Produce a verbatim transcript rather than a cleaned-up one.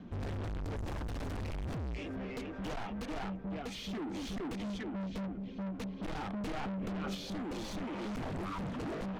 Yeah, yeah, shoot, shoot, shoot, shoot. Yeah, yeah, yeah, shoot, shoot.